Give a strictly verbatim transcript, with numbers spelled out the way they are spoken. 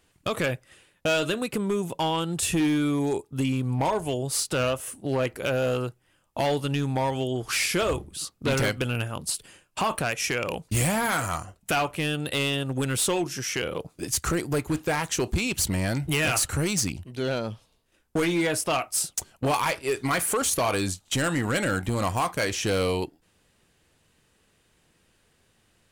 Okay. Uh, then we can move on to the Marvel stuff, like uh, all the new Marvel shows that okay. have been announced. Hawkeye show. Yeah. Falcon and Winter Soldier show. It's crazy, like with the actual peeps, man. Yeah. It's crazy. Yeah. What are you guys' thoughts? Well, I it, my first thought is Jeremy Renner doing a Hawkeye show.